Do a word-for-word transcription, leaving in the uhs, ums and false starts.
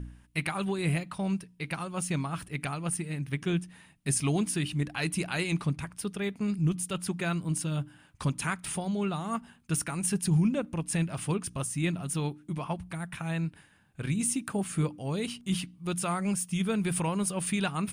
Egal, wo ihr herkommt, egal, was ihr macht, egal, was ihr entwickelt, es lohnt sich, mit I T I in Kontakt zu treten. Nutzt dazu gern unser Kontaktformular. Das Ganze zu hundert Prozent erfolgsbasierend, also überhaupt gar kein Risiko für euch. Ich würde sagen, Steven, wir freuen uns auf viele Anfragen.